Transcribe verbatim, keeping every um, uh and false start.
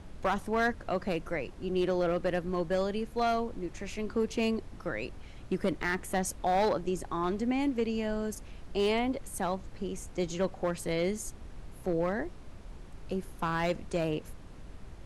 Breath work, okay, great. You need a little bit of mobility flow, nutrition coaching, great. You can access all of these on-demand videos and self-paced digital courses for a five-day